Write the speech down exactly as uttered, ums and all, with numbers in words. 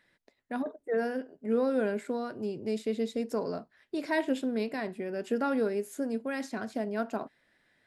然后就觉得如果有人说你那谁谁谁走了，一开始是没感觉的，直到有一次你忽然想起来你要找。